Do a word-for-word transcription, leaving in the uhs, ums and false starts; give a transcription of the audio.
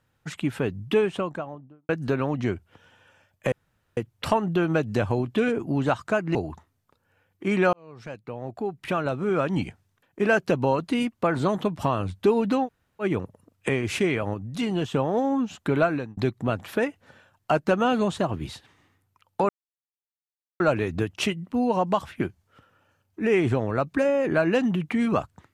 qui fait deux cent quarante-deux mètres de longueur et trente-deux mètres de hauteur aux arcades les hautes. Il a jeté en coupe pian la vue à Nier. Il a été bâti par les entreprises d'Odon Voyons. Et c'est en dix-neuf cent onze que l'Allen de Kmatfé a été mis en service. On l'allait de Chitbourg à Barfieux. Les gens l'appelaient la laine du Tuvac.